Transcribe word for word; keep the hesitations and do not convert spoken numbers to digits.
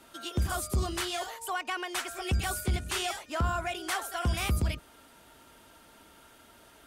Getting close to a meal, so I got my niggas from the ghost in the field. You already know, so don't ask what it